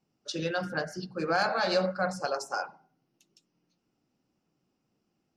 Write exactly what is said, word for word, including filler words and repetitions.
chilenos Francisco Ibarra y Óscar Salazar.